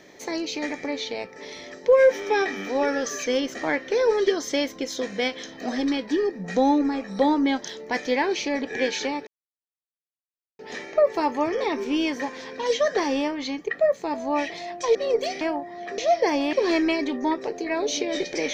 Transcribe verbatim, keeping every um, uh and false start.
Saiu cheiro da precheca. Por favor, vocês, qualquer um de vocês que souber um remedinho bom, mas bom mesmo, para tirar o cheiro de precheca, por favor, me avisa. Ajuda eu, gente, por favor. Ajuda eu. Ajuda eu. Um remédio bom para tirar o cheiro de precheca.